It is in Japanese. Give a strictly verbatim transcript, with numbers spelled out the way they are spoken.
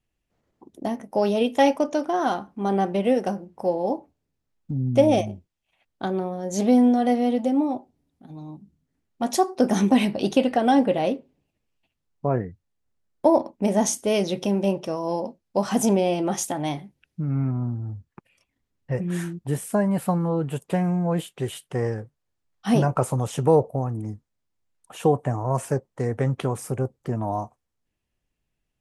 なんかこう、やりたいことが学べる学校うで、ん。あの、自分のレベルでも、あの、まあ、ちょっと頑張ればいけるかなぐらいはい。を目指して受験勉強を、を始めましたね。うん。え、うん。実際にその受験を意識して、はい。なんかその志望校に焦点を合わせて勉強するっていうのは、